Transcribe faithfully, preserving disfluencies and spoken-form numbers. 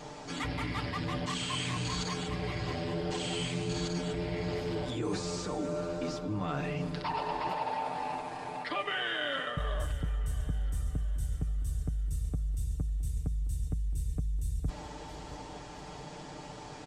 Your soul is mine. Come here!